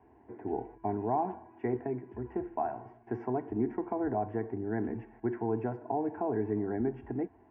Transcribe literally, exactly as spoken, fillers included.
tool on RAW, JPEG, or TIFF files to select a neutral colored object in your image, which will adjust all the colors in your image to make